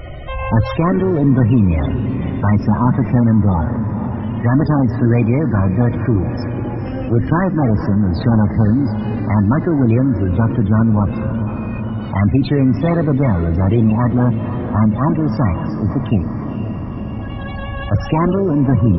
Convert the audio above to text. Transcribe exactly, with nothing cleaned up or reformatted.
A Scandal in Bohemia by Sir Arthur Conan Doyle. Dramatized for radio by Bert Fools. With Clive Morrison as Sherlock Holmes and Michael Williams as Doctor John Watson. And featuring Sarah Bedell as Irene Adler and Andrew Sachs as the King. A Scandal in Bohemia.